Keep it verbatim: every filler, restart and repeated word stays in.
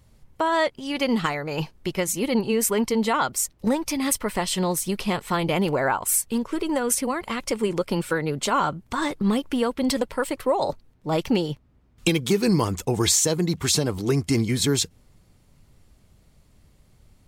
But you didn't hire me because you didn't use LinkedIn Jobs. LinkedIn has professionals you can't find anywhere else, including those who aren't actively looking for a new job, but might be open to the perfect role, like me. In a given month, over seventy percent of LinkedIn users...